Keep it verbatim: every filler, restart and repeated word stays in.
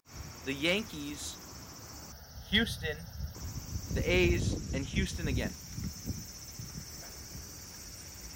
the Yankees, Houston, the A's, and Houston again.